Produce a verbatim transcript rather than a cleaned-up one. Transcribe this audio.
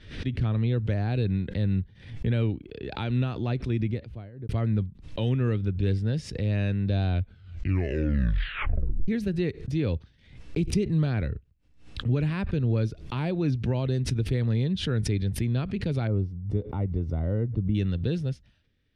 economy are bad, and and you know, I'm not likely to get fired if I'm the owner of the business. And uh, here's the de- deal: it didn't matter. What happened was I was brought into the family insurance agency not because I was de- I desired to be in the business.